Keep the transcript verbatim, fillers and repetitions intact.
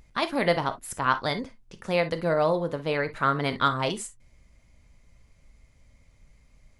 I've heard about Scotland, declared the girl with the very prominent eyes.